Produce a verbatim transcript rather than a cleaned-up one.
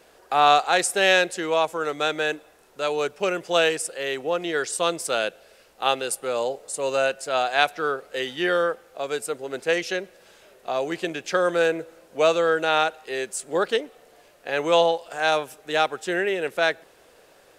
Uh, I stand to offer an amendment that would put in place a one-year sunset on this bill so that uh, after a year of its implementation, uh, we can determine whether or not it's working, and we'll have the opportunity, and in fact,